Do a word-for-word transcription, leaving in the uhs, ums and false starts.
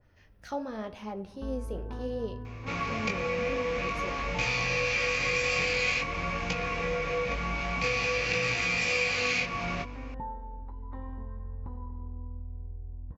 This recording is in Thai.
เข้ามาแทนที่สิ่งที่ไม่มีความสุข